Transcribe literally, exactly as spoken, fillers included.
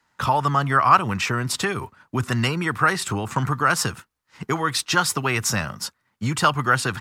Call them on your auto insurance too with the Name Your Price tool from Progressive. It works just the way it sounds. You tell Progressive